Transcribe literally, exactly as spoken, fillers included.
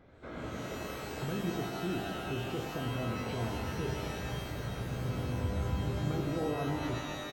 Maybe the sea is just some kind of giant fish. Maybe all I need to